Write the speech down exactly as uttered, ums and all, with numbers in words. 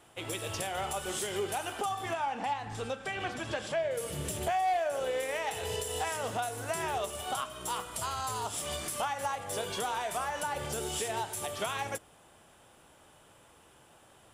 With the terror of the rude and the popular and handsome, the famous Mister Toad. Oh yes, oh hello, ha ha ha. I like to drive, I like to steer, I drive